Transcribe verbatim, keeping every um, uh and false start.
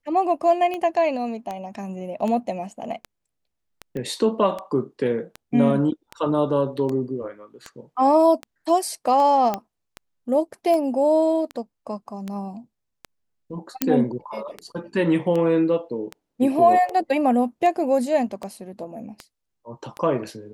卵こんなに高いのみたいな感じで思ってましたね。いちパックってうん。何カナダドルぐらいなんですか？ああ、確かろくてんごとかかな。なのろくてんごか。で、それって日本円だと日いくら？本円だと今ろっぴゃくごじゅうえんとかすると思います。あ、高いですね。